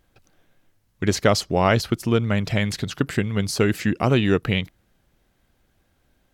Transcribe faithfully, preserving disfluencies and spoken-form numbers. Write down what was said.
We discuss why Switzerland maintains conscription when so few other European